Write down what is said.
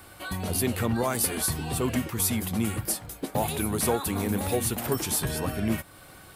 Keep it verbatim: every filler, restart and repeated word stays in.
As income rises, so do perceived needs, often resulting in impulsive purchases like a new